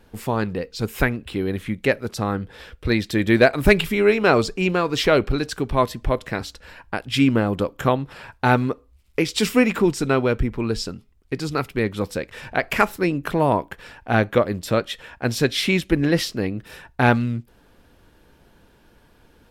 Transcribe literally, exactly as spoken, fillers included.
find it. So thank you. And if you get the time, please do do that. And thank you for your emails. Email the show, political party podcast at gmail dot com. Um, it's just really cool to know where people listen. It doesn't have to be exotic. Uh, Kathleen Clark uh, got in touch and said she's been listening... Um,